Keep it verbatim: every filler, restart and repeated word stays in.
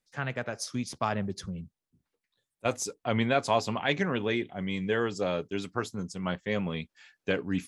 kind of got that sweet spot in between. That's, I mean, that's awesome. I can relate. I mean, there was a, there's a person that's in my family that re,